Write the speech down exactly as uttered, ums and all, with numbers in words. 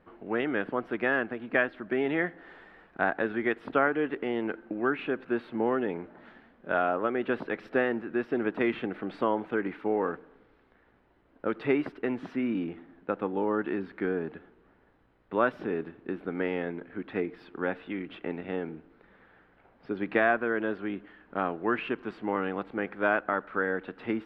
Weymouth. Once again, thank you guys for being here. Uh, as we get started in worship this morning, uh, let me just extend this invitation from Psalm thirty-four. "O taste and see that the Lord is good. Blessed is the man who takes refuge in him." So as we gather and as we uh, worship this morning, let's make that our prayer, to taste